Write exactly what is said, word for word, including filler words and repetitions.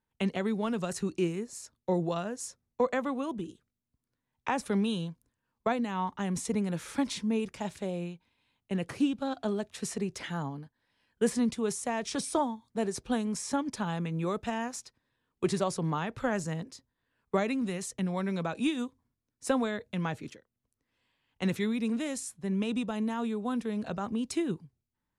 and every one of us who is, or was, or ever will be. As for me, right now I am sitting in a French-made cafe in a Cuba electricity town, listening to a sad chanson that is playing sometime in your past, which is also my present, writing this and wondering about you somewhere in my future. And if you're reading this, then maybe by now you're wondering about me too.